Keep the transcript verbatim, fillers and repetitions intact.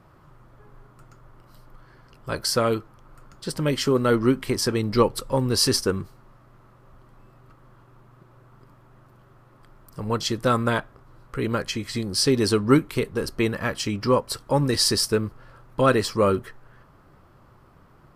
like so, just to make sure no rootkits have been dropped on the system. And once you've done that, pretty much you can see there's a rootkit that's been actually dropped on this system by this rogue.